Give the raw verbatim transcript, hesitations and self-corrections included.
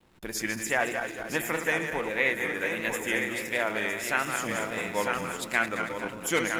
presidenziali. Nel frattempo l'erede della dinastia industriale Samsung, coinvolto in uno scandalo di corruzione